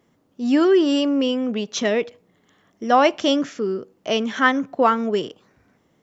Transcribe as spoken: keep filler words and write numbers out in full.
Eu Yee Ming Richard Loy Keng Foo and Han Guangwei